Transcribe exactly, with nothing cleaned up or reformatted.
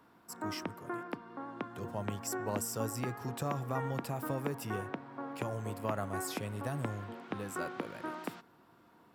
گوش میکنید. دوپامیکس بازسازی کوتاه و متفاوتیه که امیدوارم از شنیدن اون لذت ببرید.